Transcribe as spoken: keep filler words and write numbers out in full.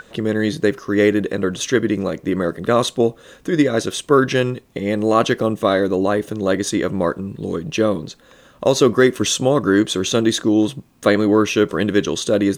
documentaries they've created and are distributing, like The American Gospel, Through the Eyes of Spurgeon, and Logic on Fire, The Life and Legacy of Martin Lloyd-Jones. Also great for small groups or Sunday schools, family worship, or individual study is